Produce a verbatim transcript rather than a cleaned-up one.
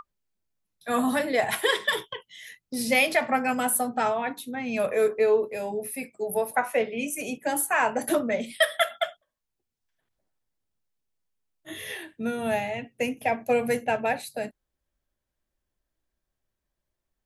Olha, gente, a programação tá ótima, hein? Eu, eu, eu, eu fico, vou ficar feliz e cansada também. Não é? Tem que aproveitar bastante.